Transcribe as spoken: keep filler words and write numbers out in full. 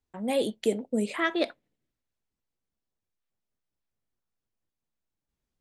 nghe ý kiến của người khác ấy ạ.